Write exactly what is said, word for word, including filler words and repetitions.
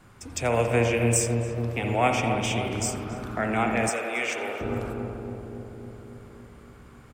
Televisions and washing machines are not as unusual.